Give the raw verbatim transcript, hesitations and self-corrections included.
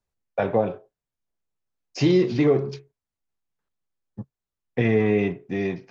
tal cual. Sí, digo, eh, eh,